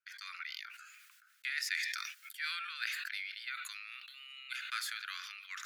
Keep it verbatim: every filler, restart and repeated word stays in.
Es todo amarillo. ¿Qué es esto? Yo lo describiría como un espacio de trabajo, un workspace.